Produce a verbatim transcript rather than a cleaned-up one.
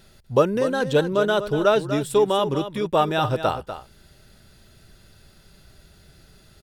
બંનેના જન્મના થોડા જ દિવસોમાં મૃત્યુ પામ્યા હતા.